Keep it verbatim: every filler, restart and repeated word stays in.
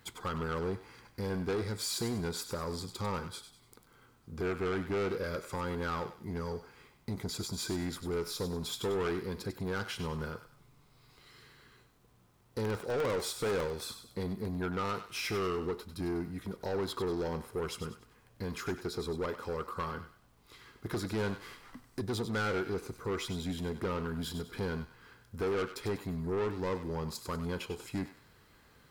primarily, and they have seen this thousands of times. They're very good at finding out, you know, inconsistencies with someone's story and taking action on that. And if all else fails and, and you're not sure what to do, you can always go to law enforcement and treat this as a white-collar crime. Because again, it doesn't matter if the person is using a gun or using a pen, they are taking your loved one's financial future.